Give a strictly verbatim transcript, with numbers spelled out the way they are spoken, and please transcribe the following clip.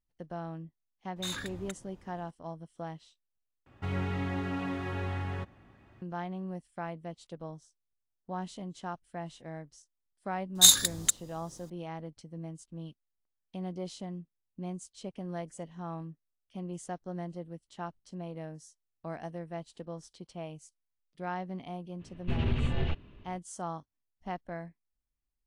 the bone, having previously cut off all the flesh. Combining with fried vegetables. Wash and chop fresh herbs. Fried mushrooms should also be added to the minced meat. In addition, minced chicken legs at home can be supplemented with chopped tomatoes or other vegetables to taste. Drive an egg into the mash. Add salt, pepper,